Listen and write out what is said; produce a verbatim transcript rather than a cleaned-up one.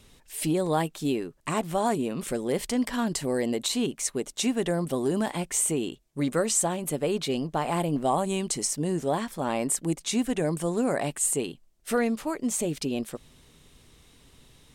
Feel like you. Add volume for lift and contour in the cheeks with Juvederm Voluma X C. Reverse signs of aging by adding volume to smooth laugh lines with Juvederm Volure X C. For important safety information.